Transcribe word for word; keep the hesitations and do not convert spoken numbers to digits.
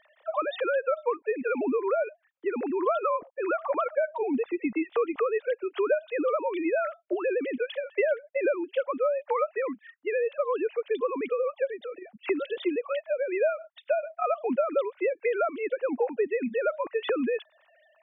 con la llegada del transporte y del mundo rural y el mundo urbano en una comarca con un déficit histórico de infraestructura, siendo la movilidad un elemento esencial en la lucha contra la despoblación y en el desarrollo socioeconómico de los territorios. Siendo sensible con esta realidad, estar a la Junta de Andalucía, que es la administración competente en la concesión de